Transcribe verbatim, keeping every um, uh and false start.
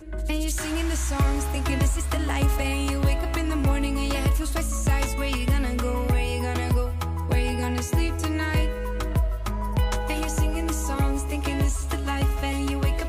And you're singing the songs, thinking this is the life. And you wake up in the morning and your head feels twice the size. Where you gonna go, where you gonna go, where you gonna sleep tonight? And you're singing the songs, thinking this is the life. And you wake up